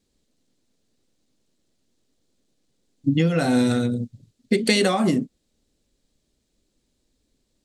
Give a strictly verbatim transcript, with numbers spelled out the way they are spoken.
Như là cái cây đó thì